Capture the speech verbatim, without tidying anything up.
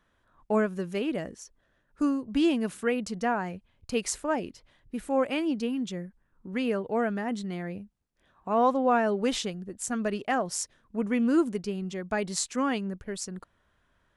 Or of the Vedas, who, being afraid to die, takes flight before any danger, real or imaginary, all the while wishing that somebody else would remove the danger by destroying the person.